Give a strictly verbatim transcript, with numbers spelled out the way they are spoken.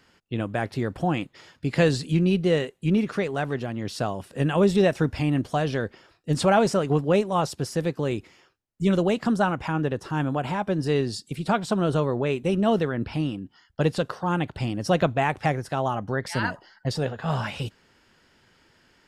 you know, back to your point, because you need to, you need to create leverage on yourself, and always do that through pain and pleasure. And so what I always say, like with weight loss specifically, you know, the weight comes down a pound at a time. And what happens is if you talk to someone who's overweight, they know they're in pain, but it's a chronic pain. It's like a backpack that's got a lot of bricks yeah. in it. And so they're like, oh, I hate